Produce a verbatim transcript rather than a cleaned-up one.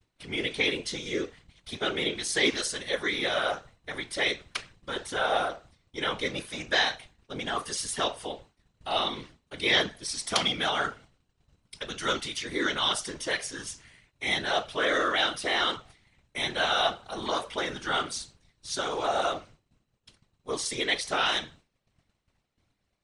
communicating to you. Keep on meaning to say this in every uh, every tape, but uh, you know, give me feedback. Let me know if this is helpful. Um, again, this is Tony Miller. I'm a drum teacher here in Austin, Texas, and a player around town. And uh, I love playing the drums. So uh, we'll see you next time.